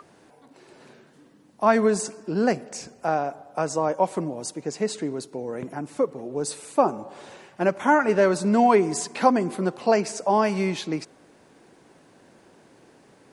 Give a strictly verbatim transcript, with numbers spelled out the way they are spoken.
I was late, uh, as I often was, because history was boring and football was fun. And apparently there was noise coming from the place I usually